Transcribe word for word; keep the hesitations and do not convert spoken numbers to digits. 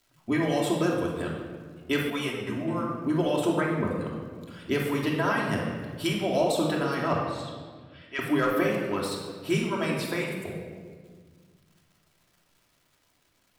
we will also live with him. If we endure, we will also reign with him. If we deny him, he will also deny us. If we are faithless, he remains faithful,